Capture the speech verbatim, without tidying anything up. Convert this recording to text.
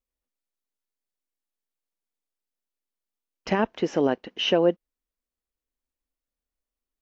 Tap to select Show It.